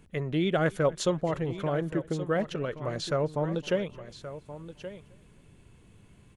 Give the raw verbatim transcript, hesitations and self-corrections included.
Indeed, I felt somewhat inclined to congratulate myself on the change.